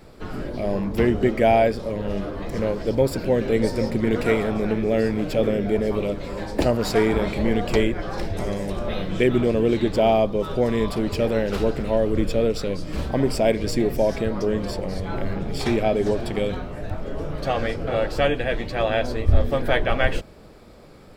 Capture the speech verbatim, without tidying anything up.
Um, very big guys. Um, you know, the most important thing is them communicating and them learning each other and being able to conversate and communicate. Um, they've been doing a really good job of pouring into each other and working hard with each other. So I'm excited to see what fall camp brings um, and see how they work together. Tommy, uh, excited to have you in Tallahassee. Uh, fun fact, I'm actually